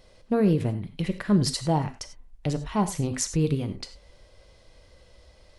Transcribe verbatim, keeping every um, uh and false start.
nor even, if it comes to that, as a passing expedient.